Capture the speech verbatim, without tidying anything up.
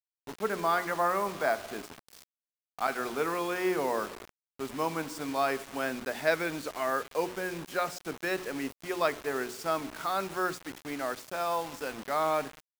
We're put in mind of our own baptisms, either literally or those moments in life when the heavens are open just a bit and we feel like there is some converse between ourselves and God,